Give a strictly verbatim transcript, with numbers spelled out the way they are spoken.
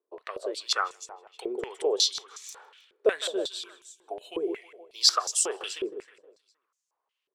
导致影响工作作息。但是不会，你少睡，可是